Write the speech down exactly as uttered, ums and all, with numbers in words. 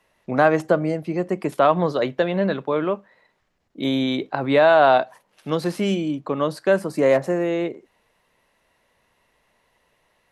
Una vez también, fíjate que estábamos ahí también en el pueblo y había, no sé si conozcas o si allá se de,